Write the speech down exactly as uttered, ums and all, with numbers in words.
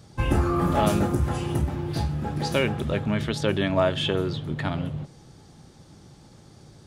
Um, we started, like when we first started doing live shows, we kind of